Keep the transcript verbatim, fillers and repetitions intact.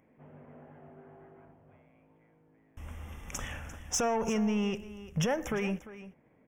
So in the Gen three